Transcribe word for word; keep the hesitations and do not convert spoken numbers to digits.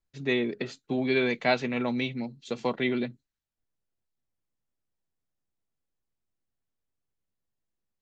de estudio, de casa, y no es lo mismo. Eso fue horrible.